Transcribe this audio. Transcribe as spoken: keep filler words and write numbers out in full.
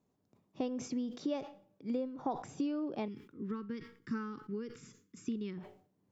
Heng Swee Keat Lim Hock Siew and Robet Carr Woods Senior